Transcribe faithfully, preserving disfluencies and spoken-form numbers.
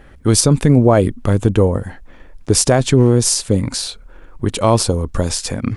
It was something white by the door, the statue of a sphinx, which also oppressed him.